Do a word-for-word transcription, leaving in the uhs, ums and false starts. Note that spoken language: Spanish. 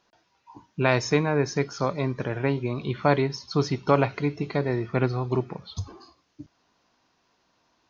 La escena de sexo entre Reigen y Faris suscitó las críticas de diversos grupos.